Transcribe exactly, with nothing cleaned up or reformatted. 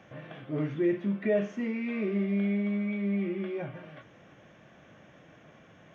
Je vais tout casser.